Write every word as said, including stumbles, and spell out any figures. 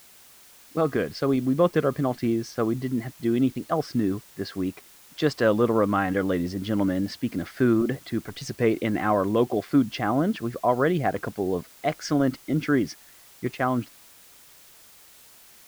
Well, good. So we, we both did our penalties, so we didn't have to do anything else new this week. Just a little reminder, ladies and gentlemen, speaking of food, to participate in our local food challenge. We've already had a couple of excellent entries. Your challenge